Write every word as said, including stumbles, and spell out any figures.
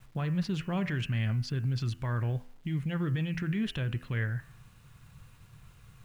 "Why, Missus Rogers, ma'am," said Missus Bartle, "you've never been introduced, I declare."